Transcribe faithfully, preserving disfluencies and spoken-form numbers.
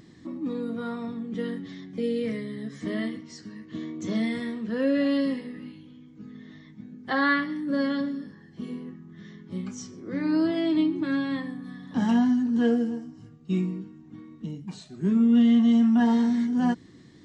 Move on, just the effects were temporary. I love you, it's ruining my life. I love you, it's ruining my life.